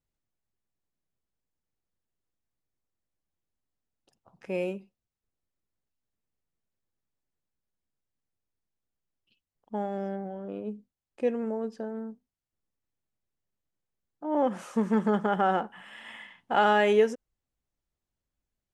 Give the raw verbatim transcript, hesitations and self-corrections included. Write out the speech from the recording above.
Ok. Ay, qué hermosa. Oh. Ay, yo